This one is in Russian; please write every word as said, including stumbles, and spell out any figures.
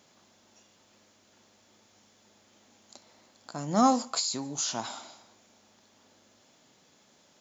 канал ксюша